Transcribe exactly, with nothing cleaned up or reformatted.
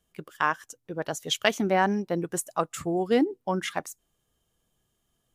gebracht, über das wir sprechen werden, denn du bist Autorin und schreibst